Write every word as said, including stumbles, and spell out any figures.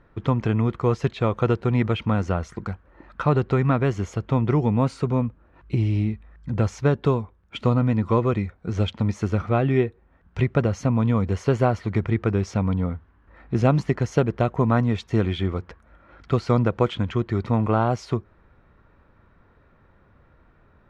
u tom trenutku osjećao kao da to nije baš moja zasluga. Kao da to ima veze sa tom drugom osobom i da sve to što ona meni govori, za što mi se zahvaljuje, pripada samo njoj, da sve zasluge pripadaju samo njoj. I zamisli kad sebe tako umanjuješ cijeli život. To se onda počne čuti u tvom glasu